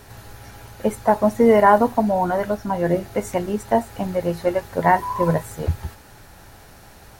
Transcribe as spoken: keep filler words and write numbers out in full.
Está considerado como uno de los mayores especialistas en derecho electoral de Brasil.